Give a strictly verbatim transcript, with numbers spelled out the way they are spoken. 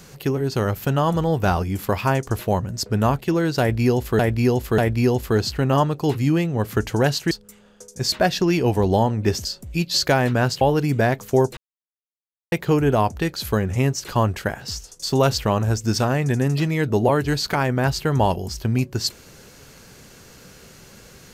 Binoculars are a phenomenal value for high-performance binoculars, ideal for ideal for ideal for astronomical viewing or for terrestrial, especially over long distances. Each SkyMaster quality back four coated optics for enhanced contrast. Celestron has designed and engineered the larger SkyMaster models to meet the